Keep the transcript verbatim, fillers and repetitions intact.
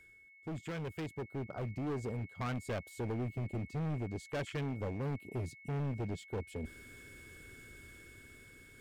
Please join the Facebook group Ideas and Concepts so that we can continue the discussion. The link is in the description.